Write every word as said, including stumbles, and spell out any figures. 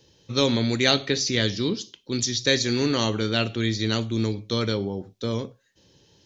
El guardó Memorial Cassià Just consisteix en una obra d'art original d'una autora o autor